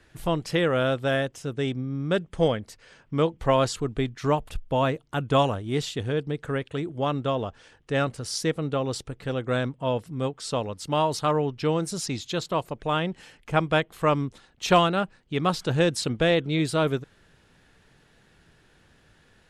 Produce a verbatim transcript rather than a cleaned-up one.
Fonterra that the midpoint milk price would be dropped by a dollar. Yes, you heard me correctly, one dollar, down to seven dollars per kilogram of milk solids. Miles Hurrell joins us. He's just off a plane, come back from China. You must have heard some bad news over there.